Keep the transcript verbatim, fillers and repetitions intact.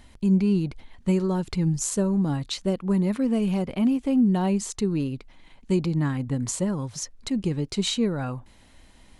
Indeed, they loved him so much that whenever they had anything nice to eat, they denied themselves to give it to Shiro.